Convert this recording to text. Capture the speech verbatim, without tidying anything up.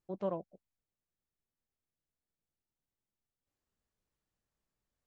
오더라고.